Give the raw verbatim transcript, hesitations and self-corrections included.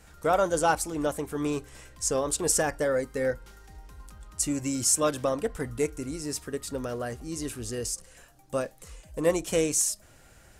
Groudon does absolutely nothing for me, so I'm just going to sack that right there to the Sludge Bomb. Get predicted. Easiest prediction of my life. Easiest resist. But in any case,